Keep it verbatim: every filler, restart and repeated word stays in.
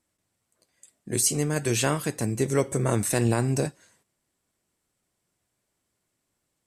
Le cinéma de genre est en développement en Finlande.